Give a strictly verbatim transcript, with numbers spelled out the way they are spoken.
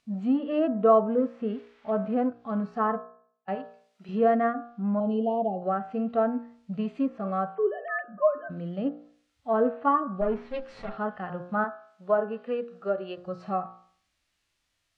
Ji A W C अध्ययन अनुसार Vienna, Manila र Washington डीसीसँग तुलना गर्न मिल्ने अल्फा वैश्विक शहरका रूपमा वर्गीकृत गरिएको छ।